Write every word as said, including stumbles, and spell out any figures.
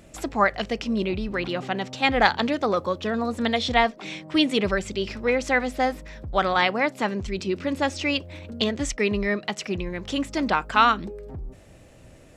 Support of the Community Radio Fund of Canada under the Local Journalism Initiative, Queen's University Career Services, What'll I Wear at seven thirty-two Princess Street, and the Screening Room at screening room kingston dot com.